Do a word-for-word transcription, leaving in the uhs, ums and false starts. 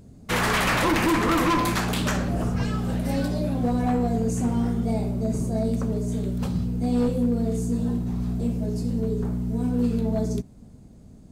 Water was a song that the slaves would sing. They would sing it for two reasons. One reason was to